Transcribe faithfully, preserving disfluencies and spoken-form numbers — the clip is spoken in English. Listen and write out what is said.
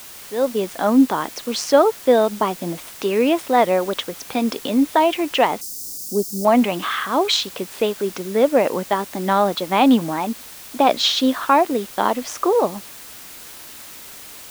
Sylvia's own thoughts were so filled by the mysterious letter which was pinned inside her dress, with wondering how she could safely deliver it without the knowledge of anyone, that she hardly thought of school.